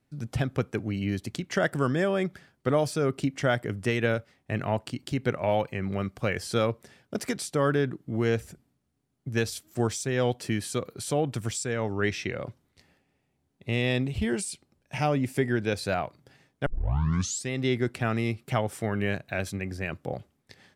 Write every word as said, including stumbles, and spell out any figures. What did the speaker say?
the template that we use to keep track of our mailing, but also keep track of data and all keep, keep it all in one place. So let's get started with this for sale to so, sold to for sale ratio. And here's how you figure this out. Now, San Diego County, California, as an example.